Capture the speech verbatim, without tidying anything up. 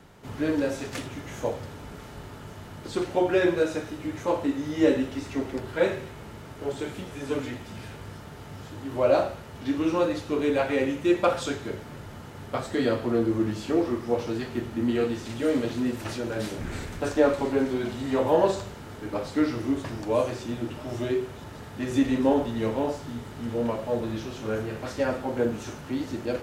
Problème d'incertitude forte. Ce problème d'incertitude forte est lié à des questions concrètes. On se fixe des objectifs. On se dit, voilà, j'ai besoin d'explorer la réalité parce que. Parce qu'il y a un problème d'évolution, je veux pouvoir choisir les meilleures décisions, imaginer des décisions d'avenir. Parce qu'il y a un problème d'ignorance, mais parce que je veux pouvoir essayer de trouver des éléments d'ignorance qui, qui vont m'apprendre des choses sur l'avenir. Parce qu'il y a un problème de surprise, et bien